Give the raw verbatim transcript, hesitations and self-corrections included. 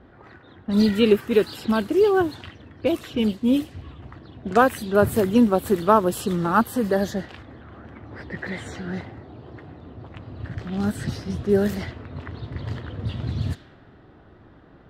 На неделю вперед посмотрела. пять-семь дней. двадцать, двадцать один, двадцать два, восемнадцать даже. Ух ты, красивые. Как молодцы все сделали.